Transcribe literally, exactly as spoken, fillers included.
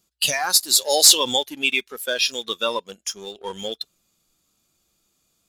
CAST is also a multimedia professional development tool or multi